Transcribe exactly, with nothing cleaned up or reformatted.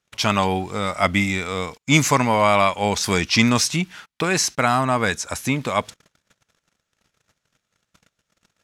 občanov, aby informovala o svojej činnosti. To je správna vec a s týmto